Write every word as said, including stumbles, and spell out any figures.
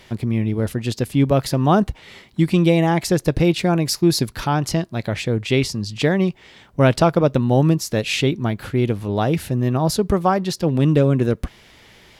community where for just a few bucks a month, you can gain access to Patreon exclusive content like our show Jason's Journey, where I talk about the moments that shape my creative life and then also provide just a window into the